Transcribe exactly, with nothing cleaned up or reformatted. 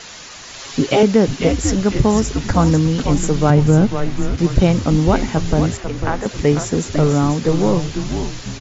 He added that Singapore's economy and survival depend on what happens in other places around the world.